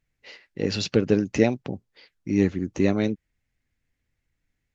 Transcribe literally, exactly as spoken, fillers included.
Eso es perder el tiempo y definitivamente